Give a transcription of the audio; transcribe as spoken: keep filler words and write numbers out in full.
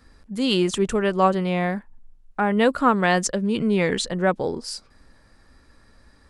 "These," retorted Laudonnière, "are no comrades of mutineers and rebels."